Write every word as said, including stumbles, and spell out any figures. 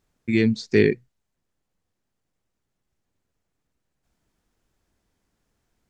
Games थे।